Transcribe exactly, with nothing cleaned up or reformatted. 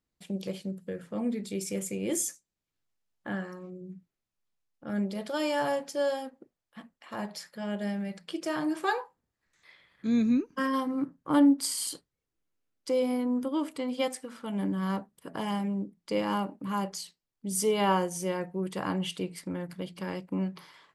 öffentlichen Prüfung, die G C S Es. Ähm, und der drei Jahre alte hat gerade mit Kita angefangen. Mhm. Ähm, und den Beruf, den ich jetzt gefunden habe, ähm, der hat sehr, sehr gute Anstiegsmöglichkeiten.